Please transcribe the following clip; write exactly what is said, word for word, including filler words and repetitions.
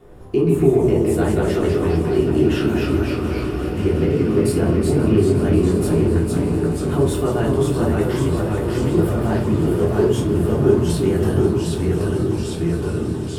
Info at Wir melden uns dann umgehend Hausverwaltungsbereich, wir verwalten ihre größten Vermögenswerte.